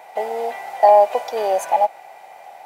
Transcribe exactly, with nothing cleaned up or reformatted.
beli uh, cookies karena